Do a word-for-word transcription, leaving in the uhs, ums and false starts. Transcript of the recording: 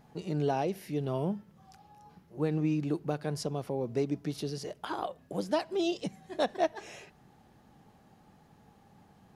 in life, you know, when we look back on some of our baby pictures and say, oh, was that me?